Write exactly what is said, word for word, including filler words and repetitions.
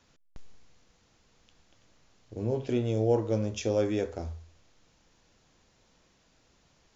внутренние органы человека